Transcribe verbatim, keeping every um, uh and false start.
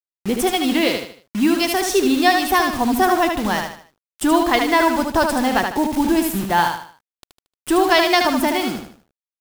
내 차는 이를 미국에서 십이 년 이상 검사로 활동한 조 갈리나로부터 전해받고 보도했습니다. 조 갈리나 검사는